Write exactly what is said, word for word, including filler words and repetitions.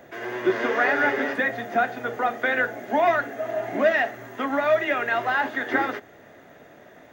The Saran Wrap extension touching the front fender. Rourke with the rodeo. Now last year, Travis